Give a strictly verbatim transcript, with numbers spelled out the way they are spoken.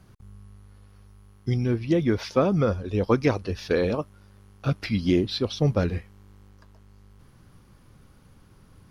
Une vieille femme les regardait faire, appuyée sur son balai.